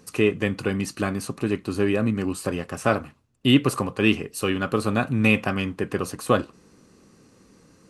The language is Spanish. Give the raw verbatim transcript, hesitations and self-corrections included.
Es que dentro de mis planes o proyectos de vida a mí me gustaría casarme. Y pues como te dije, soy una persona netamente heterosexual.